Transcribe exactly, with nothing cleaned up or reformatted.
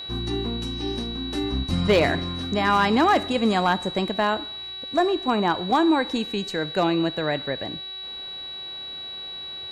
There. Now I know I've given you a lot to think about, but let me point out one more key feature of going with the red ribbon.